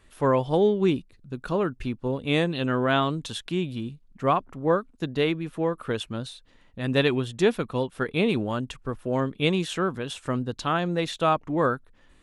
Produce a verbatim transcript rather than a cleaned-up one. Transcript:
For a whole week, the colored people in and around Tuskegee dropped work the day before Christmas, and that it was difficult for anyone to perform any service from the time they stopped work